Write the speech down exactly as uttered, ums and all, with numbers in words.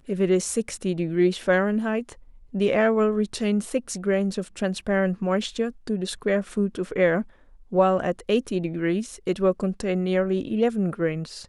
If it is sixty degrees Fahrenheit, the air will retain six grains of transparent moisture to the square foot of air, while at eighty degrees it will contain nearly eleven grains.